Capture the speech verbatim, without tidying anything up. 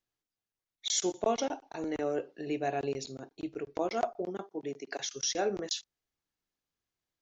S'oposa al neoliberalisme i proposa una política social més forta.